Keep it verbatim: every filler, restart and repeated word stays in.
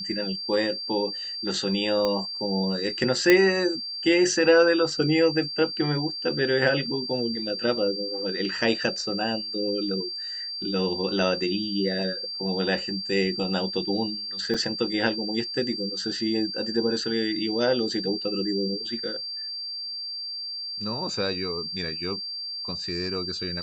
sentir en el cuerpo, los sonidos como... Es que no sé qué será de los sonidos del trap que me gusta, pero es algo como que me atrapa, como el hi-hat sonando, lo- lo- la batería, como la gente con autotune, no sé, siento que es algo muy estético, no sé si a ti te parece igual o si te gusta otro tipo de música. No, o sea, yo, mira, yo considero que soy una